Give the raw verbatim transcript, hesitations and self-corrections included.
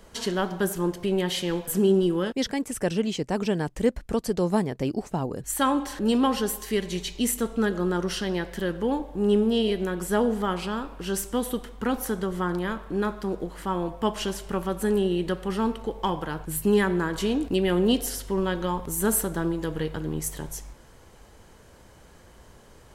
lat bez wątpienia się zmieniły. Mieszkańcy skarżyli się także na tryb procedowania tej uchwały. Sąd nie może stwierdzić istotnego naruszenia trybu, niemniej jednak zauważa, że sposób procedowania nad tą uchwałą poprzez wprowadzenie jej do porządku obrad z dnia na dzień nie miał nic wspólnego z zasadami dobrej administracji.